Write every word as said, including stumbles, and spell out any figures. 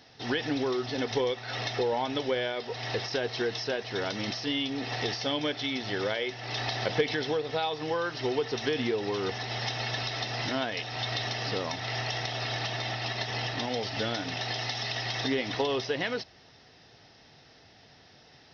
written words in a book or on the web, et cetera, et cetera. I mean, seeing is so much easier, right? A picture's worth a thousand words. Well, what's a video worth? Right. So, almost done. We're getting close. The hemisphere.